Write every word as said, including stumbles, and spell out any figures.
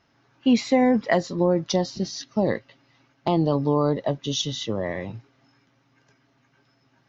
He served as Lord Justice Clerk and Lord of Justiciary.